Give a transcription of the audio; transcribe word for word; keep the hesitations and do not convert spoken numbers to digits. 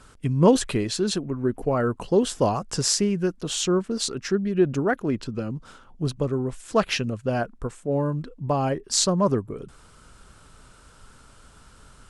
In most cases, it would require close thought to see that the service attributed directly to them was but a reflection of that performed by some other good.